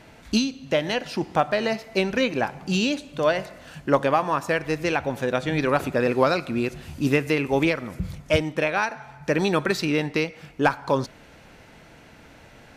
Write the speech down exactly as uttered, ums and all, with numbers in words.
y tener sus papeles en regla. Y esto es lo que vamos a hacer desde la Confederación Hidrográfica del Guadalquivir y desde el Gobierno. Entregar, termino, presidente, las